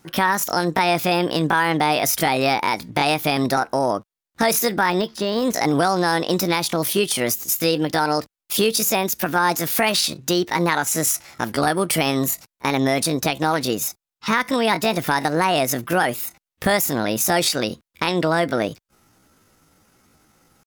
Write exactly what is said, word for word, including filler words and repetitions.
Cast on Bay F M in Byron Bay, Australia at bay f m dot org. Hosted by Nick Jeans and well-known international futurist Steve McDonald, Future Sense provides a fresh, deep analysis of global trends and emergent technologies. How can we identify the layers of growth, personally, socially, and globally?